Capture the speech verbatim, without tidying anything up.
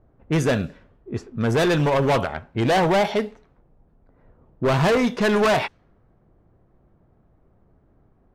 إذن ما زال الوضع إله واحد وهيكل واحد.